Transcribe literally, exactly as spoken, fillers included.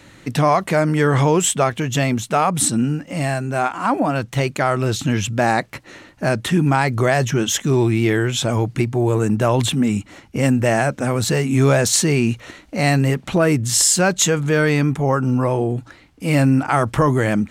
Talk. I'm your host, Doctor James Dobson, and uh, I want to take our listeners back uh, to my graduate school years. I hope people will indulge me in that. I was at U S C, and it played such a very important role in our program.